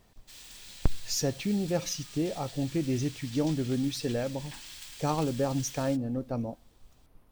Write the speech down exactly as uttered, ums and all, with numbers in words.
Cette université a compté des étudiants devenus célèbres, Carl Bernstein notamment.